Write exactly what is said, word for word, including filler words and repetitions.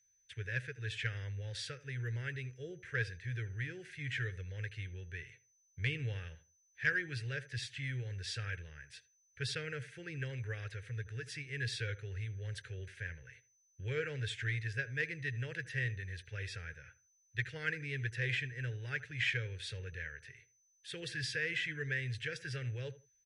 with effortless charm while subtly reminding all present who the real future of the monarchy will be. Meanwhile, Harry was left to stew on the sidelines, persona fully non grata from the glitzy inner circle he once called family. Word on the street is that Meghan did not attend in his place either, declining the invitation in a likely show of solidarity. Sources say she remains just as unwelcome